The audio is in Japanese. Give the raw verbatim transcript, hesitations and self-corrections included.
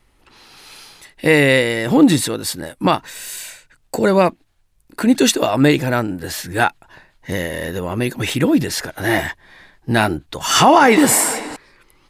えー、本日はですね、まあこれは国としてはアメリカなんですが、えー、でもアメリカも広いですからね、なんとハワイです。